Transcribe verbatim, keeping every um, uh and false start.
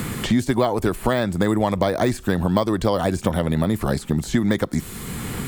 She used to go out with her friends, and they would want to buy ice cream. Her mother would tell her, I just don't have any money for ice cream. So she would make up these